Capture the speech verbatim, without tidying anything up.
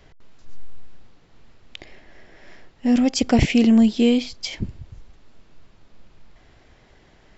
эротика фильмы есть